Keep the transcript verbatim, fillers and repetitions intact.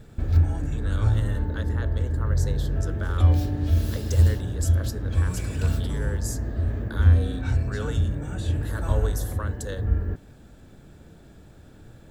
You know, and I've had many conversations about identity, especially in the past couple of years. I really had always fronted